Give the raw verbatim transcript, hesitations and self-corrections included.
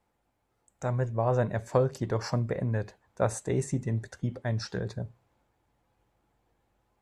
Damit war sein Erfolg jedoch schon beendet, da Stacey den Betrieb einstellte.